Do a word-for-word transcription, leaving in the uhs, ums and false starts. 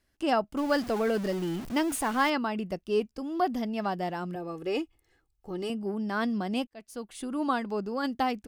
ಗೆ ಅಪ್ರೂವಲ್ ತಗೊಳೋದ್ರಲ್ಲಿ ನಂಗ್ ಸಹಾಯ ಮಾಡಿದ್ದಕ್ಕೆ ತುಂಬಾ ಧನ್ಯವಾದ ರಾಮರಾವ್ ಅವ್ರೇ. ಕೊನೆಗೂ ನಾನ್ ಮನೆ ಕಟ್ಸೋಕ್ ಶುರು ಮಾಡ್ಬೋದು ಅಂತಾಯ್ತು.